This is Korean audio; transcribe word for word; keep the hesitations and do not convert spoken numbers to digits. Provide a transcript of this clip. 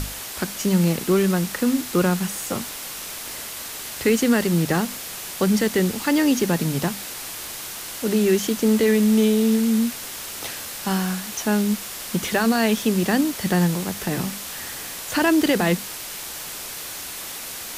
박진영의 놀 만큼 놀아봤어. 돼지 말입니다. 언제든 환영이지 말입니다. 우리 유시진 대위님. 아, 참 이 드라마의 힘이란 대단한 것 같아요. 사람들의 말